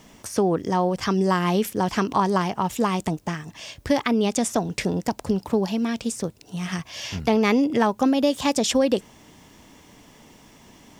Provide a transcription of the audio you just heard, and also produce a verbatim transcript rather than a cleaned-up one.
สูตรเราทำไลฟ์เราทำออนไลน์ออฟไลน์ต่างๆเพื่ออันนี้จะส่งถึงกับคุณครูให้มากที่สุดเนี่ยค่ะดังนั้นเราก็ไม่ได้แค่จะช่วยเด็ก